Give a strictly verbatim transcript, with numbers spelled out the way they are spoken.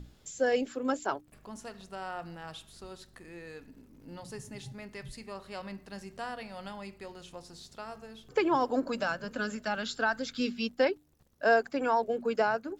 essa informação. Que conselhos dá às pessoas que, não sei se neste momento é possível realmente transitarem ou não aí pelas vossas estradas? Tenham algum cuidado a transitar as estradas, que evitem, uh, que tenham algum cuidado,